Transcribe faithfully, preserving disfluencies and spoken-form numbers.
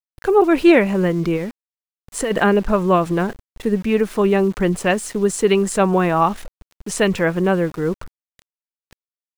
"Come over here, Helene dear," said Anna Pavlovna to the beautiful young princess who was sitting some way off, the centre of another group.